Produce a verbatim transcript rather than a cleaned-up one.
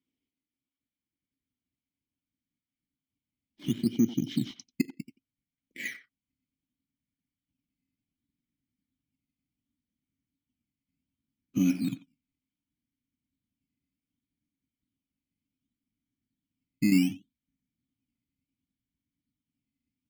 ふふふふふ。はいはい。うん。